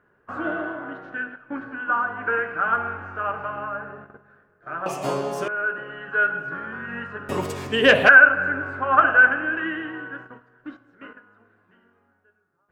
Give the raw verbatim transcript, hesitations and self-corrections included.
Und bleibe ganz dabei, dass außer dieser süßen Frucht die herzensvolle Liebe